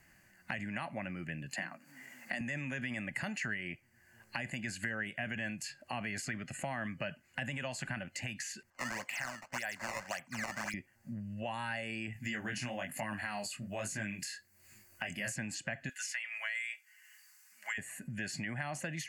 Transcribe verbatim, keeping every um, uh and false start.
I do not want to move into town. And then living in the country, I think, is very evident, obviously, with the farm, but I think it also kind of takes into account the idea of, like, maybe why the original, like, farmhouse wasn't, I guess, inspected the same way with this new house that he's